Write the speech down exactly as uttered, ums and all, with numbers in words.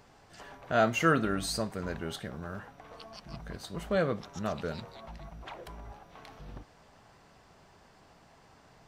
Uh, I'm sure there's something they just can't remember. Okay, so which way have I not been?